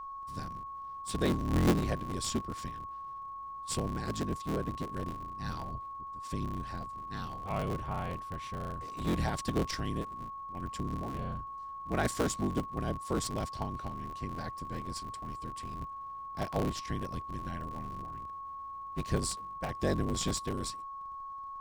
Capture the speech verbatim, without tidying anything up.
them. So they really had to be a super fan. So imagine if you had to get ready now with the fame you have now. Oh, I would hide for sure. You'd have to go train at one or two in the morning. Yeah. When I first moved up, when I first left Hong Kong and came back to Vegas in twenty thirteen, I always trained at like midnight or one in the morning. Because back then it was just, there was